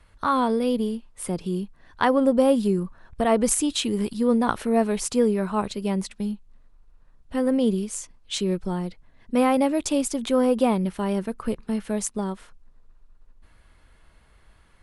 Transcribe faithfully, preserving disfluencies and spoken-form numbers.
"Ah, lady," said he, "I will obey you, but I beseech you that you will not forever steel your heart against me." "Palamedes," she replied, "may I never taste of joy again if I ever quit my first love."